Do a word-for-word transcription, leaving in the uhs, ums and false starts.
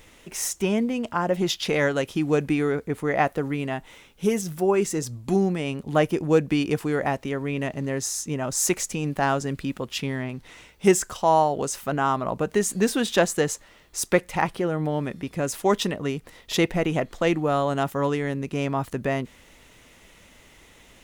standing out of his chair like he would be if we were at the arena. His voice is booming like it would be if we were at the arena and there's, you know, sixteen thousand people cheering. His call was phenomenal. But this this was just this spectacular moment because fortunately Shea Petty had played well enough earlier in the game off the bench.